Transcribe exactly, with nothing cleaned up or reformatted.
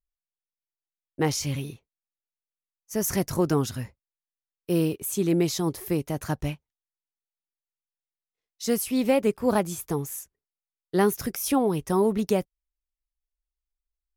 Ma chérie, ce serait trop dangereux. Et si les méchantes fées t'attrapaient? Je suivais des cours à distance, l'instruction étant obligatoire.